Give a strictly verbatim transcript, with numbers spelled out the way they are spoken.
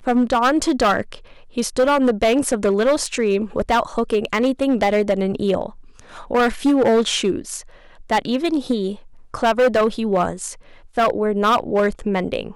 From dawn to dark, he stood on the banks of the little stream without hooking anything better than an eel, or a few old shoes, that even he, clever though he was, felt were not worth mending.